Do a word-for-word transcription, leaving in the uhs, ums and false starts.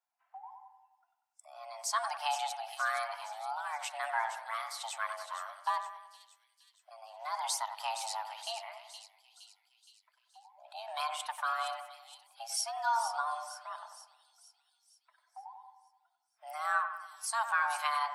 And in some of the cages we find a large number of rats just running around, but in another set of cages over here, we do manage to find a single lone crow. Now, so far we've had